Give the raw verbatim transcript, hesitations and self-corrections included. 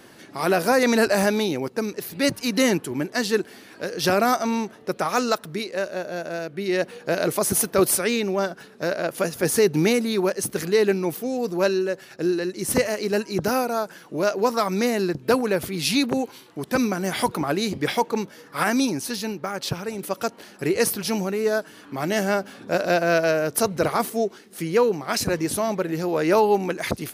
على غاية من الأهمية، وتم إثبات إدانته من أجل جرائم تتعلق بالفصل ستة وتسعين وفساد مالي واستغلال النفوذ والإساءة إلى الإدارة ووضع مال الدولة في جيبه، وتم معناها حكم عليه بحكم عامين سجن بعد شهرين فقط. رئاسة الجمهورية معناها تصدر عفو في يوم عشرة ديسمبر اللي هو يوم الاحتفال